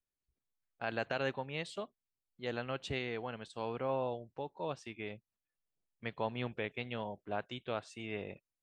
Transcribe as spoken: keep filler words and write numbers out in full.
A la tarde comí eso y a la noche, bueno, me sobró un poco, así que me comí un pequeño platito así